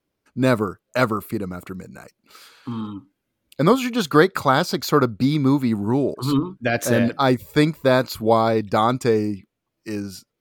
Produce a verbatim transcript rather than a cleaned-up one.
Never, ever feed them after midnight. Mm. And those are just great classic sort of B movie rules. Mm-hmm. That's and it. And I think that's why Dante is